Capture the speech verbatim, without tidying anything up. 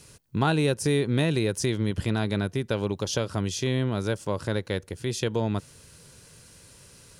מלי יציב, מלי יציב מבחינה הגנתית, אבל הוא קשר חמישים, אז איפה החלק ההתקפי שבו?